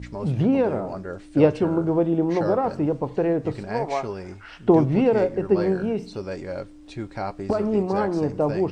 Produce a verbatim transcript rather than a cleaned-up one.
Вера, и о чем мы говорили много раз, и я повторяю это слово, что вера — это не есть понимание того,